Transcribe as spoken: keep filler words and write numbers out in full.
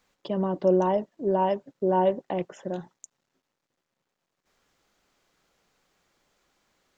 Chiamato Live Live Live Extra!